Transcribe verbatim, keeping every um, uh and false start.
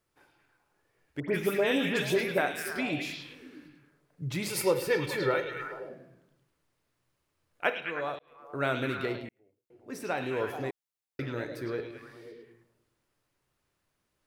Because the man who just gave that speech, Jesus loves him too, right? I didn't grow up around many gay people, at least that I knew of, maybe ignorant to it.